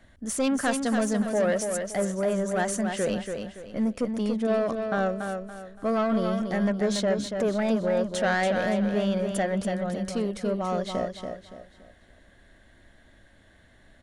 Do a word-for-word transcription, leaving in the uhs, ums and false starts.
The same custom was enforced as late as last century in the Cathedral of Bologna, and the Bishop de Langle tried in vain in seventeen twenty-two to abolish it.